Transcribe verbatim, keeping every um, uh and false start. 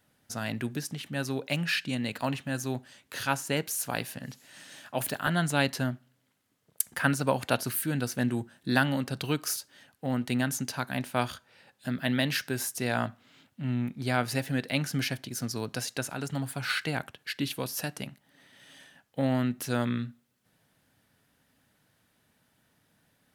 sein. Du bist nicht mehr so engstirnig, auch nicht mehr so krass selbstzweifelnd. Auf der anderen Seite kann es aber auch dazu führen, dass wenn du lange unterdrückst und den ganzen Tag einfach ähm, ein Mensch bist, der mh, ja sehr viel mit Ängsten beschäftigt ist und so, dass sich das alles nochmal verstärkt. Stichwort Setting. Und ähm,